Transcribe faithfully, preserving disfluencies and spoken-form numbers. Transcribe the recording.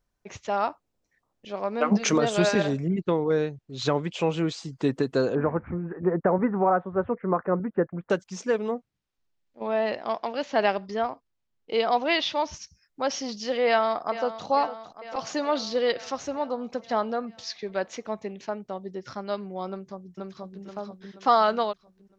et cetera. Genre même J'avoue que tu m'as devenir... saucé, euh, j'ai limite, en- ouais, j'ai envie de changer aussi. T'es- t'es- t'as, genre, tu- t'as envie de voir la sensation, tu marques un but, il y a tout le stade qui se lève, non? Ouais, en, en vrai, ça a l'air bien. Et en vrai, je pense, moi, si je dirais un, un top trois forcément, je dirais, forcément, dans mon top, il y a un homme, parce que, bah, tu sais, quand t'es une femme, t'as envie d'être un homme, ou un homme, t'as envie d'être un peu une femme. Enfin, non,